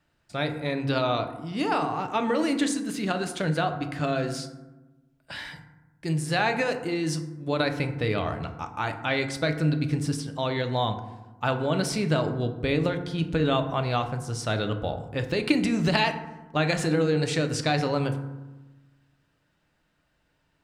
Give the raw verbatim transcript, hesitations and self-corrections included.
tonight. And uh, yeah, I'm really interested to see how this turns out because Gonzaga is what I think they are. And I, I expect them to be consistent all year long. I want to see that will Baylor keep it up on the offensive side of the ball. If they can do that, like I said earlier in the show, the sky's the limit